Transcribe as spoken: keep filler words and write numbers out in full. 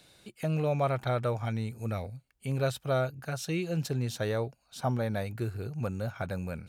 एंग्ल'-माराठा दावहानि उनाव इंराजफ्रा गासै ओनसोलनि सायाव सामलायनाय गोहो मोननो हादोंमोन।